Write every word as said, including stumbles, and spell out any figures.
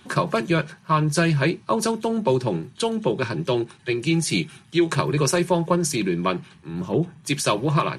求北約限制喺歐洲東部同中部嘅行動，並堅持要求呢個西方軍事聯盟唔好接受烏克蘭